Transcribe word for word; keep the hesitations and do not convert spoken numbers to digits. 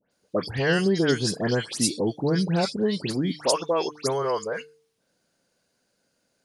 Apparently there's an N F C Oakland happening. Can we talk about what's going on there?